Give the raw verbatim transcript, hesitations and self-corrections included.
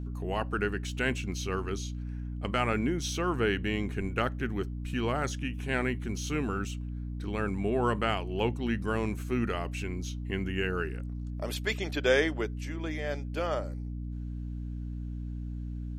Cooperative Extension Service about a new survey being conducted with Pulaski County consumers to learn more about locally grown food options in the area. I'm speaking today with Julianne Dunn.